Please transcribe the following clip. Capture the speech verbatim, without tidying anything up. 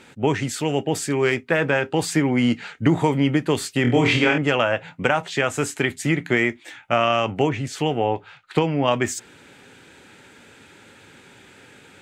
Boží slovo posiluje i tebe, posilují duchovní bytosti, boží andělé, bratři a sestry v církvi, Boží slovo k tomu, aby